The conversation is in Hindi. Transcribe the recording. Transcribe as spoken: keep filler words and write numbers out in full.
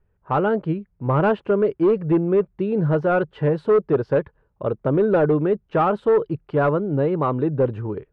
हालांकि महाराष्ट्र में एक दिन में तीन हजार छः सौ तिरसठ और तमिलनाडु में चार सौ इक्यावन नए मामले दर्ज हुए।